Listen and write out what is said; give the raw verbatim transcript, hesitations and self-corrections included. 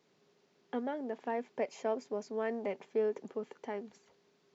among the five pet shops was one that failed both times